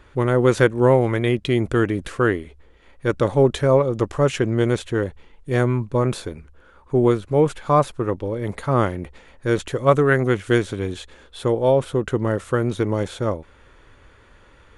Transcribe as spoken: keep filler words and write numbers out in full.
when I was at Rome in eighteen thirty-three, at the hotel of the Prussian minister M. Bunsen, who was most hospitable and kind as to other English visitors, so also to my friends and myself.